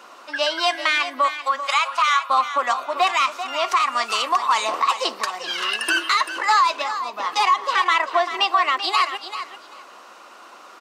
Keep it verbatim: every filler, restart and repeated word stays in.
یه من با قدرت با خود خود رسمی فرمانده مخالفت داری؟ افراد خوبم دارم تمرکز میکنم. این از